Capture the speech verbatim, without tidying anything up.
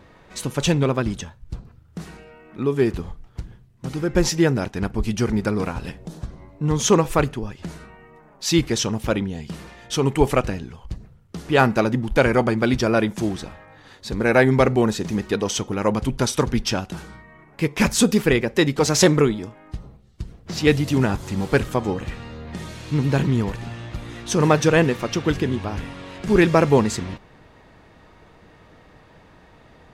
Sto facendo la valigia. Lo vedo. Ma dove pensi di andartene a pochi giorni dall'orale? Non sono affari tuoi. Sì che sono affari miei. Sono tuo fratello. Piantala di buttare roba in valigia alla rinfusa. Sembrerai un barbone se ti metti addosso quella roba tutta stropicciata. Che cazzo ti frega a te di cosa sembro io? Siediti un attimo, per favore. Non darmi ordini. Sono maggiorenne e faccio quel che mi pare. Pure il barbone se mi...